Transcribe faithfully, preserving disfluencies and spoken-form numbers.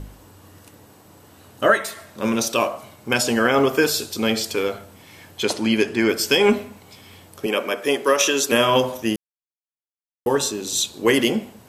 Alright, I'm going to stop messing around with this. It's nice to just leave it do its thing. Clean up my paintbrushes. Now the horse is waiting